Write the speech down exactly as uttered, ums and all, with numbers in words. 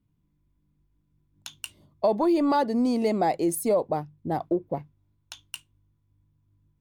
Ọ bụghị mmadụ niile ma esi ọkpa na ụkwà.